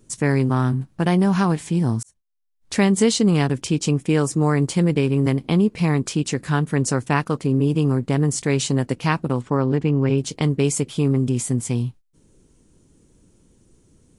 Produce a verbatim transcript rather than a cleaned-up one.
It's very long, but I know how it feels. Transitioning out of teaching feels more intimidating than any parent-teacher conference or faculty meeting or demonstration at the Capitol for a living wage and basic human decency.